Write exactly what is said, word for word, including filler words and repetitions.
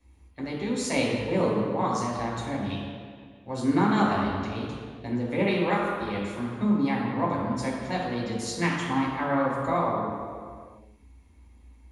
And they do say Will was at our tourney. Was none other, indeed, than the very Roughbeard from whom young Robin so cleverly did snatch my arrow of gold.